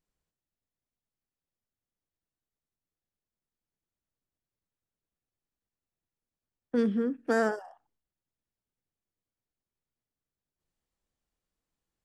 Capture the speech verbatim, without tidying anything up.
Hı hı. Ha.